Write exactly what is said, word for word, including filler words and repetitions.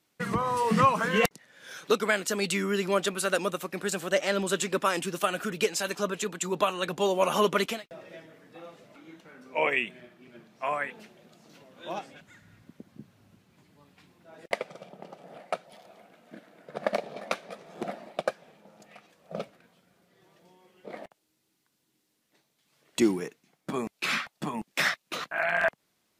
Look around and tell me, do you really want to jump inside that motherfucking prison for the animals that drink a pint into the final crew to get inside the club and jump into a bottle like a bowl of water? Hello, buddy, can I? Oi. Oi. What? Do it. Boom. Boom.